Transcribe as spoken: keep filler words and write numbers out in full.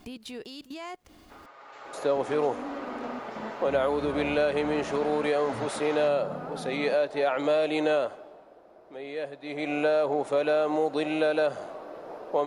Did you eat yet? استغفره ونعوذ بالله من شرور أنفسنا وسيئات أعمالنا من يهده الله فلا مضل له